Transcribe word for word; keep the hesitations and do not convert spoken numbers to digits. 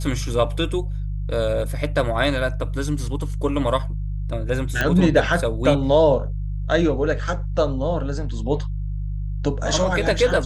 مش ظابطته آه، في حته معينه، لا انت لازم تظبطه في كل مراحله. انت لازم يا تظبطه ابني وانت ده حتى بتسويه. النار. ايوه بقول لك حتى النار لازم تظبطها، تبقى اه، ما شعله كده مش كده. عارف